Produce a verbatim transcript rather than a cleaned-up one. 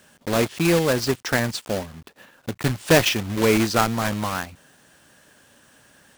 while I feel as if transformed. A confession weighs on my mind.